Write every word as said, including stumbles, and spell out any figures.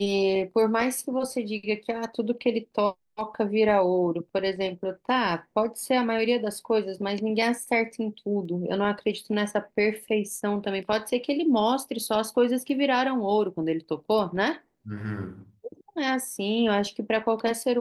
E por mais que você diga que ah, tudo que ele toca vira ouro, por exemplo, tá, pode ser a maioria das coisas, mas ninguém acerta em tudo. Eu não acredito nessa perfeição também. Pode ser que ele mostre só as coisas que viraram ouro quando ele tocou, né? Uhum. Não é assim, eu acho que para qualquer ser